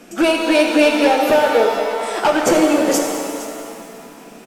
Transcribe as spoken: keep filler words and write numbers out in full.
Great, great, great grandfather. I will tell you this.